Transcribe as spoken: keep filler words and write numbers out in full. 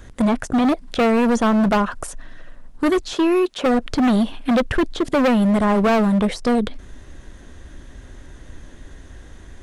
The next minute Jerry was on the box, with a cheery chirrup to me and a twitch of the rein that I well understood.